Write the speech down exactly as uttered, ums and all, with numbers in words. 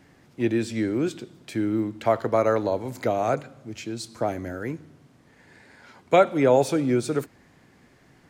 It is used to talk about our love of God, which is primary. But we also use it